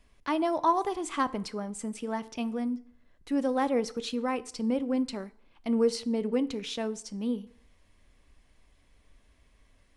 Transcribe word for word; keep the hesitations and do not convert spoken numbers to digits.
I know all that has happened to him since he left England, through the letters which he writes to Midwinter, and which Midwinter shows to me.